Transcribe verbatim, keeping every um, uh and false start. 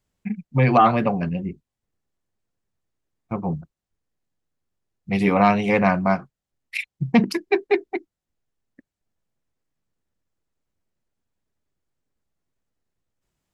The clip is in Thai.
ไม่วางไม่ตรงกันนะดิครับผมในเทวรานี่ก็นานมาก